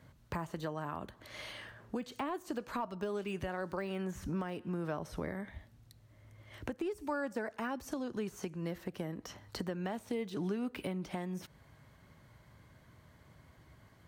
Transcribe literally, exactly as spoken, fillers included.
passage aloud, which adds to the probability that our brains might move elsewhere. But these words are absolutely significant to the message Luke intends.